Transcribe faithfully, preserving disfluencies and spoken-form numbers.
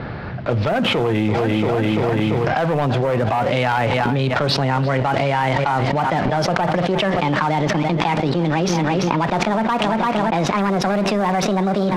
Eventually, eventually, everyone's worried about A I. Me personally, I'm worried about A I, of what that does look like for the future and how that is going to impact the human race and race and what that's going to look like. As anyone has alluded to, ever seen the movie